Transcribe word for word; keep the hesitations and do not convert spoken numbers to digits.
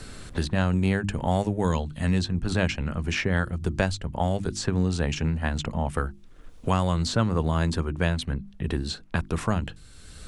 is now near to all the world and is in possession of a share of the best of all that civilization has to offer, while on some of the lines of advancement it is at the front.